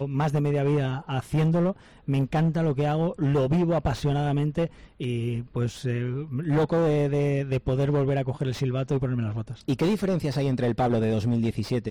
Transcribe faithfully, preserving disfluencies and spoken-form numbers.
más de media vida haciéndolo, me encanta lo que hago, lo vivo apasionadamente y pues eh, loco de, de, de poder volver a coger el silbato y ponerme las botas. ¿Y qué diferencias hay entre el Pablo de dos mil diecisiete